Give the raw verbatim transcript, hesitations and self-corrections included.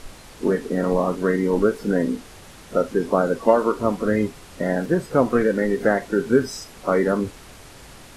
with analog radio listening, such as by the Carver Company, and this company that manufactures this item